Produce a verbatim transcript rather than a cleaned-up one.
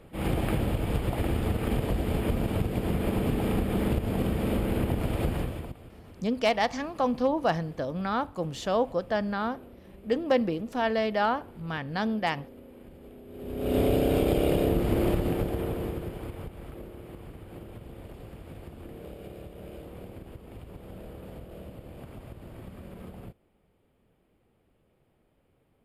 Những kẻ đã thắng con thú và hình tượng nó cùng số của tên nó, đứng bên biển pha lê đó mà nâng đàn.